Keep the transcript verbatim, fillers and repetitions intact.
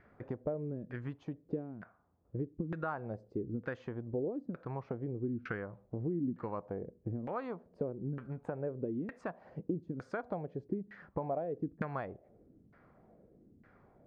таке певне відчуття відповідальності за те, що відбулося, тому що він вирішує вилікувати героїв, це не, це не вдається, і через це в тому числі помирає тітка Мей.